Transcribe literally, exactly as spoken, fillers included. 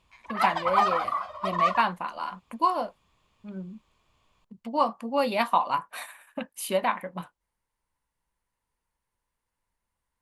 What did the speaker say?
就感觉也也没办法了。不过，嗯，不过不过也好了，学点儿什么。